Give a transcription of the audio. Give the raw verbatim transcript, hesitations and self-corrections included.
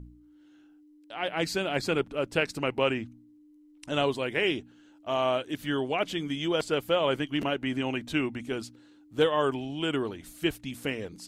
I, I sent I sent a, a text to my buddy, and I was like, hey, uh, if you're watching the U S F L, I think we might be the only two because there are literally fifty fans